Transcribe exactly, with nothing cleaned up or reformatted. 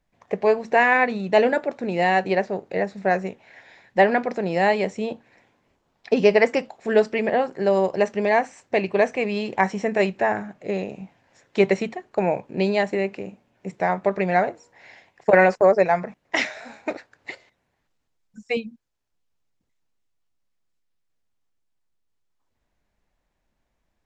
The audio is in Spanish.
te puede gustar y dale una oportunidad, y era su, era su frase, dale una oportunidad y así. ¿Y qué crees que los primeros, lo- las primeras películas que vi así sentadita, eh, quietecita, como niña así de que estaba por primera vez, fueron los Juegos del Hambre. Sí,